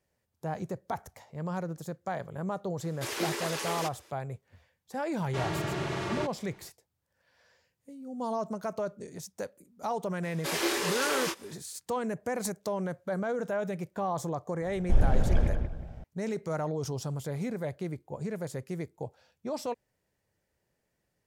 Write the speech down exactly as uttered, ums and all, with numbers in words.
tämä itse pätkä. Ja mä harjoitan sen päivällä. Ja mä tuun sinne, että lähtee vetää alaspäin, niin se on ihan jäässä. Mulla on sliksit. Ei jumalauta, mä katsoin, että ja sitten auto menee niin kuin toinen perse tonne. Mä yritän jotenkin kaasulla korjaa, ei mitään. Ja sitten nelipyörä luisuu semmoiseen hirveä kivikkoon, hirveäseen kivikkoon. Jos on